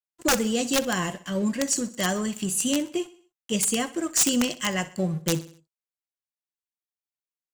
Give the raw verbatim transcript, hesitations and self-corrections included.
podría llevar a un resultado eficiente que se aproxime a la competencia